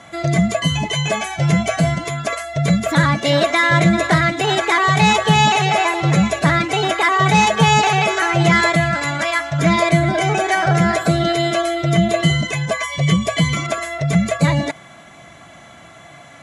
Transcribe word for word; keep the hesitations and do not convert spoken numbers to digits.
साडे दारू कांडे करके कांडे करके माया रोया जरूर सी।